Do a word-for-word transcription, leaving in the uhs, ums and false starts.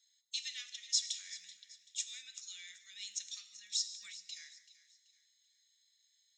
Even after his retirement, Troy McClure remains a popular supporting character.